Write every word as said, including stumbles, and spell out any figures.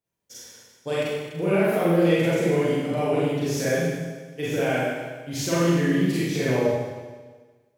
Like, what I found really interesting what you, about what you just said is that you started your YouTube channel